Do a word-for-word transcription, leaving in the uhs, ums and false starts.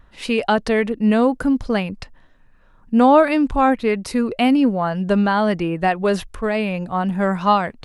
she uttered no complaint, nor imparted to anyone the malady that was preying on her heart.